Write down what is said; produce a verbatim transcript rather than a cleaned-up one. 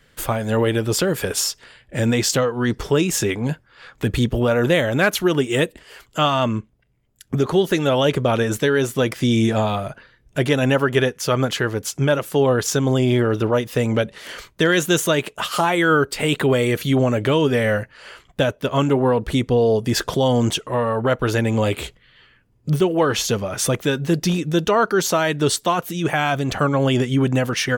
find their way to the surface, and they start replacing the people that are there. And that's really it. Um, the cool thing that I like about it is there is like the, uh, again, I never get it, so I'm not sure if it's metaphor or simile or the right thing, but there is this like higher takeaway if you want to go there, that the underworld people, these clones, are representing like the worst of us, like the the de- the darker side, those thoughts that you have internally that you would never share